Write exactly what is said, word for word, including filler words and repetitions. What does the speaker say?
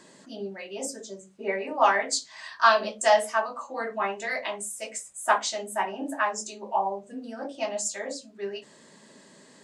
Cleaning radius, which is very large. Um, it does have a cord winder and six suction settings, as do all of the Miele canisters. Really